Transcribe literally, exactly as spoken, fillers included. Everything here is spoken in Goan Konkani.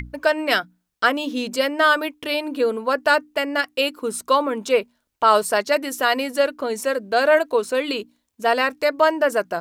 कन्या आनी ही जेन्ना आमी ट्रेन घेवन वतात तेन्ना एक हुस्को म्हणजे पावसाच्या दिसांनी जर खंयसर दरड कोसळ्ळी जाल्यार तें बंद जाता.